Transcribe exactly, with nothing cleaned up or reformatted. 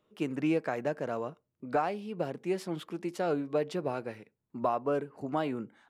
केंद्रीय कायदा करावा. गाय ही भारतीय संस्कृतीचा अविभाज्य भाग आहे. बाबर, हुमायून